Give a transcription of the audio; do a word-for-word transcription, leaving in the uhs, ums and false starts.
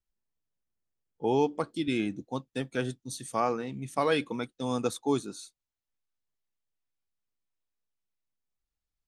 Opa, querido, quanto tempo que a gente não se fala, hein? Me fala aí, como é que estão andando as coisas?